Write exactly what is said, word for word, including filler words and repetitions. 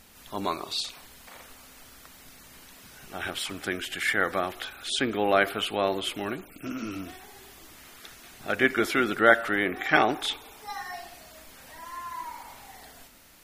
among us. I have some things to share about single life as well this morning. I did go through the directory and count.